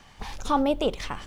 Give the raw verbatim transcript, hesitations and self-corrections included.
คอมไม่ติดค่ะ